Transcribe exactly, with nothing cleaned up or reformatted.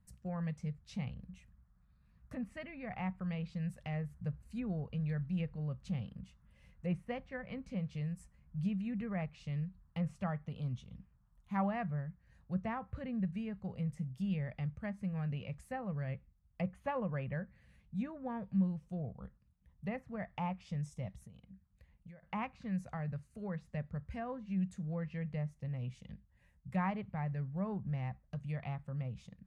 transformative change. Consider your affirmations as the fuel in your vehicle of change. They set your intentions, give you direction, and start the engine. However, without putting the vehicle into gear and pressing on the accelerate, accelerator, you won't move forward. That's where action steps in. Your actions are the force that propels you towards your destination, guided by the roadmap of your affirmations.